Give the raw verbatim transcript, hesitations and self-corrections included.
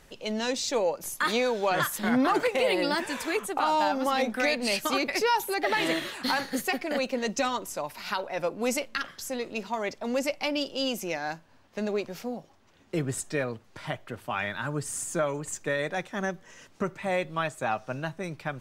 In those shorts, you were smoking. I've been getting lots of tweets about oh that. Oh, my goodness. You just look amazing. um, second week in the dance-off, however, was it absolutely horrid? And was it any easier than the week before? It was still petrifying. I was so scared. I kind of prepared myself, but nothing comes